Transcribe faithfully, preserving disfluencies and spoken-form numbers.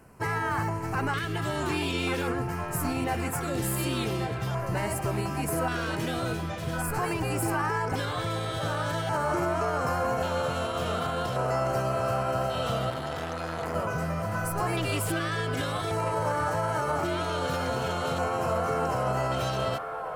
A mám novou víru, s ní na lidskou sílu, mé vzpomínky slávnou, vzpomínky slávnou. Vzpomínky slávnou.